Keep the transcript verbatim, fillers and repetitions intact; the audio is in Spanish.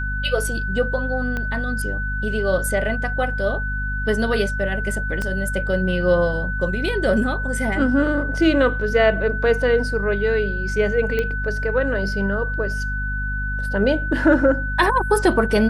Digo, si yo pongo un anuncio y digo, se renta cuarto, pues no voy a esperar que esa persona esté conmigo conviviendo, ¿no? O sea... Uh-huh. Sí, no, pues ya puede estar en su rollo y si hacen clic, pues qué bueno, y si no, pues, pues también. Ah, justo porque